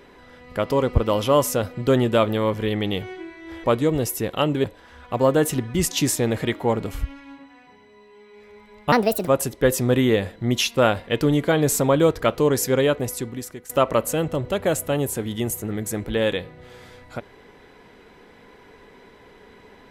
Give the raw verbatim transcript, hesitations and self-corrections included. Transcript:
который продолжался до недавнего времени. В подъемности Ан – обладатель бесчисленных рекордов. Ан двести двадцать пять Мрия, мечта. Это уникальный самолет, который с вероятностью близкой к ста процентам так и останется в единственном экземпляре.